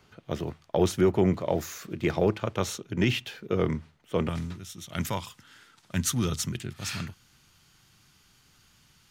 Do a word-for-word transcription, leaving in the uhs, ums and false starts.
Also Auswirkung auf die Haut hat das nicht, ähm, sondern es ist einfach ein Zusatzmittel, was man noch